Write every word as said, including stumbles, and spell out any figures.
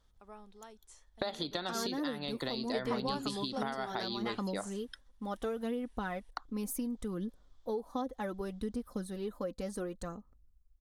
Felly, dyna sydd angen gwneud er mwyn iddi hi barhau i weithio. মটৰ গাড়ীৰ part, machine টুল, ঔষধ আৰু বৈদ্যুতিক সঁজুলিৰ সৈতে জড়িত।